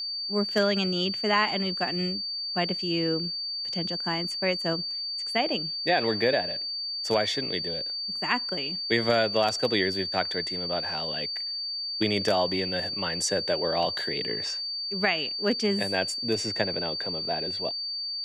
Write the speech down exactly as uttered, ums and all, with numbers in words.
we're filling a need for that, and we've gotten quite a few potential clients for it. So it's exciting. Yeah, and we're good at it. So why shouldn't we do it? Exactly. We've uh, the last couple of years, we've talked to our team about how like we need to all be in the mindset that we're all creators. Right, which is... And that's this is kind of an outcome of that as well.